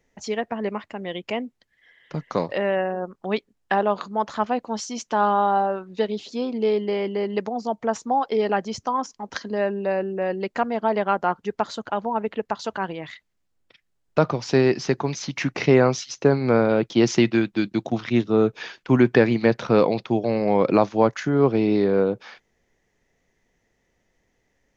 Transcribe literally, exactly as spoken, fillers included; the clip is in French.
attirée par les marques américaines. D'accord. Euh, oui. Alors, mon travail consiste à vérifier les, les- les- les bons emplacements et la distance entre le- le- le- les caméras et les radars du pare-choc avant avec le pare-choc arrière. D'accord, c'est, c'est comme si tu crées un système euh, qui essaye de, de, de couvrir euh, tout le périmètre euh, entourant euh, la voiture et euh,